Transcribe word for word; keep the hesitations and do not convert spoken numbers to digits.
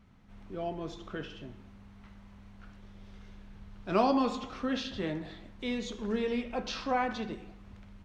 The almost Christian. An almost Christian is really a tragedy.